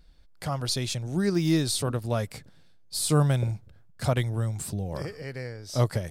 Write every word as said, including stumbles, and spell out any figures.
conversation really is sort of like sermon cutting room floor. It, it is. Okay.